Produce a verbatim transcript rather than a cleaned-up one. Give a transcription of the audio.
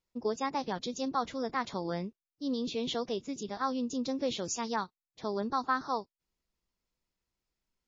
国家代表之间爆出了大丑闻，一名选手给自己的奥运竞争对手下药，丑闻爆发后，